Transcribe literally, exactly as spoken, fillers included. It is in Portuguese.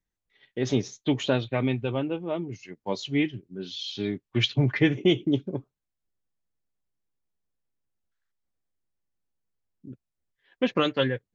É assim, se tu gostares realmente da banda, vamos, eu posso vir, mas eh, custa um bocadinho. Mas pronto, olha.